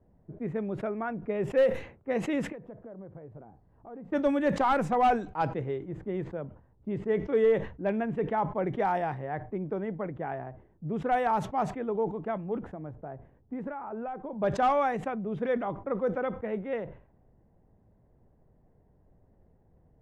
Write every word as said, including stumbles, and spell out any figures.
से मुसलमान कैसे कैसे इसके चक्कर में फंस रहा है। और इससे तो मुझे चार सवाल आते हैं इसके इस सब चीज़ से। एक तो ये लंदन से क्या पढ़ के आया है, एक्टिंग तो नहीं पढ़ के आया है। दूसरा, ये आसपास के लोगों को क्या मूर्ख समझता है। तीसरा, अल्लाह को बचाओ ऐसा दूसरे डॉक्टर को तरफ कह के